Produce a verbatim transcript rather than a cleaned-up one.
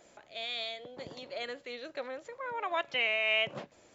and if Anastasia's coming, I want to watch it.